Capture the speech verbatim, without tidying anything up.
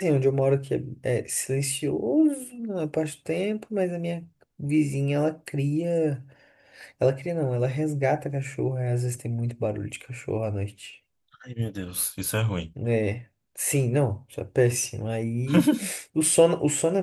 Tem onde eu moro que é, é silencioso na parte do tempo, mas a minha vizinha, ela cria. Ela cria não, ela resgata cachorro, e às vezes tem muito barulho de cachorro à noite. Ai, meu Deus, isso é ruim. É, sim, não, isso é péssimo. Aí o sono, o sono